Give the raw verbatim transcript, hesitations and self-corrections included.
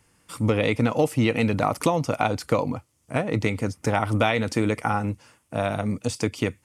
berekenen of hier inderdaad klanten uitkomen. Hè? Ik denk het draagt bij natuurlijk aan um, een stukje